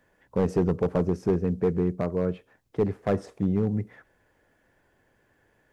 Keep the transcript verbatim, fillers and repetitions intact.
conhecido por fazer seus M P B e pagode, que ele faz filme.